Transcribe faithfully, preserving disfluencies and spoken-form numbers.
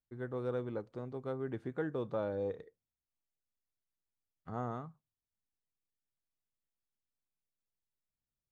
Ticket वगैरह भी लगते हैं तो काफ़ी डिफिकल्ट होता है। हाँ।